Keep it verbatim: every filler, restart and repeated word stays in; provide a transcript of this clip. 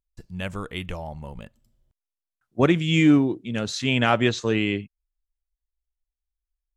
never a dull moment. What have you, you know, seen? Obviously,